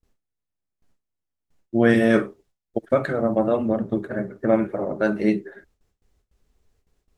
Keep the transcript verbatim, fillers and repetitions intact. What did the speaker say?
و... وفاكر رمضان برضو كانت بتبقى في رمضان إيه؟